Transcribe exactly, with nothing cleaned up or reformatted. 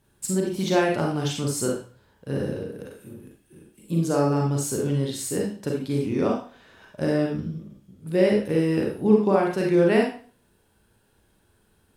aslında bir ticaret anlaşması e, imzalanması önerisi tabii geliyor. E, ve e, Urquhart'a göre